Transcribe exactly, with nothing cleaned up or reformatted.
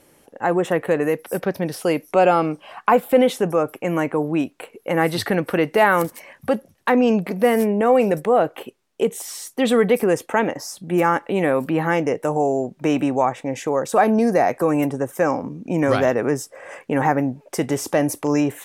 I wish I could. It, it puts me to sleep. But um, I finished the book in like a week, and I just couldn't put it down. But I mean, then knowing the book, it's there's a ridiculous premise beyond, you know, behind it, the whole baby washing ashore. So I knew that going into the film, you know, right. that it was, you know, having to dispense belief